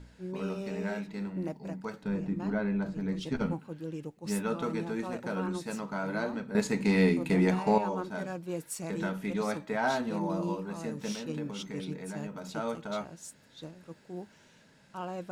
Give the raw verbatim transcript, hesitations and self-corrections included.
por lo general tiene un, un puesto de titular en la selección. Y el otro que tú dices, claro, Luciano Cabral, me parece que, que viajó, o sea, se transfirió este año o, o recientemente, porque el, el año pasado estaba